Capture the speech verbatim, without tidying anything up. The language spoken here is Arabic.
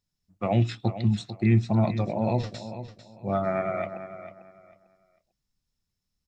بعوم في خط مستقيم، فأنا أقدر أقف و...